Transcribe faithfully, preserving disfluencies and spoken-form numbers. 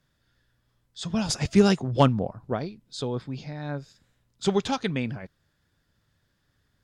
So what else? I feel like one more, right? So if we have, so we're talking main high.